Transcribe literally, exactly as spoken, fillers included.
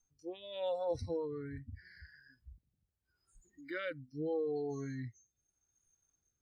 boy. Good boy.